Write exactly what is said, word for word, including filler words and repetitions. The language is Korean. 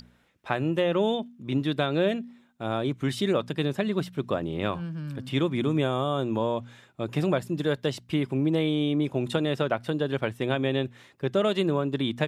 반대로 민주당은 어, 이 불씨를 어떻게든 살리고 싶을 거 아니에요. 그러니까 뒤로 미루면 뭐 어, 계속 말씀드렸다시피 국민의힘이 공천에서 낙천자들 발생하면은 그 떨어진 의원들이 이탈